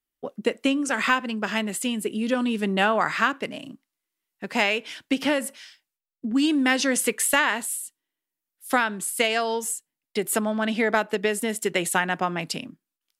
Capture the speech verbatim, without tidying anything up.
that things are happening behind the scenes that you don't even know are happening. Okay? Because we measure success from sales. Did someone want to hear about the business? Did they sign up on my team?